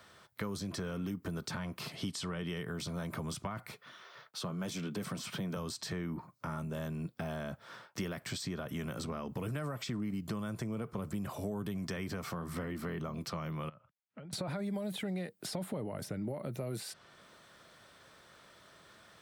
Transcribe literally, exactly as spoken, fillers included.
goes into a loop in the tank, heats the radiators, and then comes back. So I measured the difference between those two, and then uh, the electricity of that unit as well. But I've never actually really done anything with it, but I've been hoarding data for a very, very long time with it. And so how are you monitoring it software-wise then? What are those...